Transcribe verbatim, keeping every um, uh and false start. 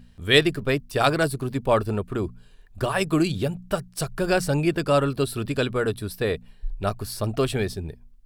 వేదికపై త్యాగరాజ కృతి పాడుతున్నప్పుడు గాయకుడు ఎంత చక్కగా సంగీతకారులతో శృతి కలిపాడో చూస్తే నాకు సంతోషమేసింది.